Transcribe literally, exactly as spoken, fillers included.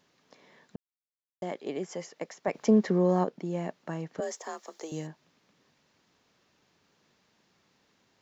that it is expecting to roll out the app by first half of the year.